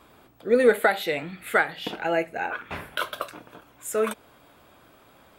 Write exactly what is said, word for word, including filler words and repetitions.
really refreshing, fresh. I like that. So